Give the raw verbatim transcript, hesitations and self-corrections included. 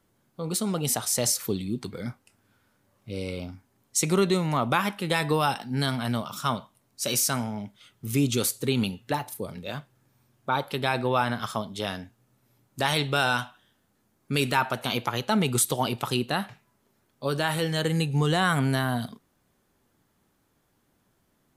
Kung gusto mong maging successful YouTuber, eh, siguro din mo mga, bakit ka gagawa ng ano, account sa isang video streaming platform, diba? Bakit ka gagawa ng account dyan? Dahil ba may dapat kang ipakita, may gusto kang ipakita? O dahil narinig mo lang na